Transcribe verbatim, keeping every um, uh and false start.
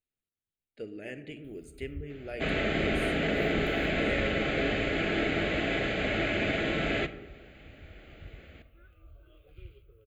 The landing was dimly lighted.